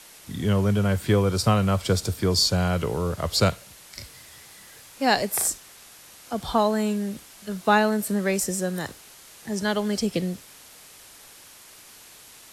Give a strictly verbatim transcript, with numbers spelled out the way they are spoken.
you know, Linda and I feel that it's not enough just to feel sad or upset. Yeah, it's appalling, the violence and the racism that has not only taken